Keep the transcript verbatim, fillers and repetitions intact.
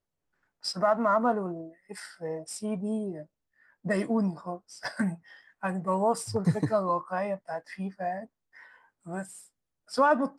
بس بعد ما عملوا الاف سي دي ضايقوني خالص يعني يعني بوظوا الفكرة الواقعية بتاعت فيفا يعني. بس بس واحد